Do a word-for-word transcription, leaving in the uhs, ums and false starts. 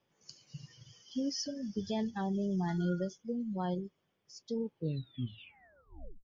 He soon began earning money wrestling while still painting.